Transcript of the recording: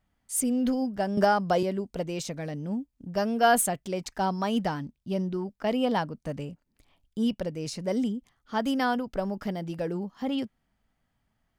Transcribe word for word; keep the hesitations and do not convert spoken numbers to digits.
ಸಿಂಧೂ-ಗಂಗಾ ಬಯಲು ಪ್ರದೇಶಗಳನ್ನು ಗಂಗಾ-ಸಟ್ಲೆಜ್ ಕಾ ಮೈದಾನ್ ಎಂದು ಕರೆಯಲಾಗುತ್ತದೆ, ಈ ಪ್ರದೇಶದಲ್ಲಿ ಹದಿನಾರು ಪ್ರಮುಖ ನದಿಗಳು ಹರಿಯುತ್ತವೆ.